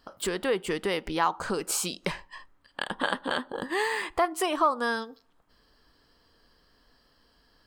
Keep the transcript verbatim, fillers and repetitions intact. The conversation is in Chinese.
绝对绝对不要客气。但最后呢，